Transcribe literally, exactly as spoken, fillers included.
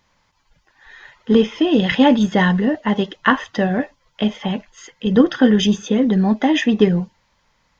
L'effet est réalisable avec After Effects et d'autres logiciels de montage vidéo.